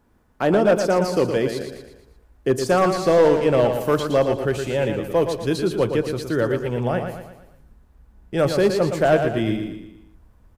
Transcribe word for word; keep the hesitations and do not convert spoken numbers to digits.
I know that sounds so basic. It sounds so, you know, first level Christianity, but folks, this is what gets us through everything in life. You know, say some tragedy